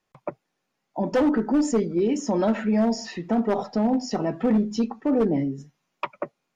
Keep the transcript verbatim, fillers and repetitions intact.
En tant que conseiller, son influence fut importante sur la politique polonaise.